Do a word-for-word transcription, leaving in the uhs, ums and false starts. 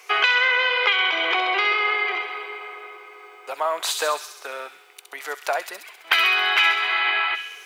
The amount stelt the reverb tight in.